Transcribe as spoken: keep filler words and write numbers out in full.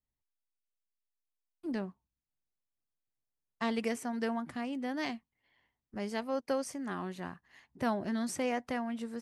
Indo. A ligação deu uma caída, né? Mas já voltou o sinal já. Então, eu não sei até onde você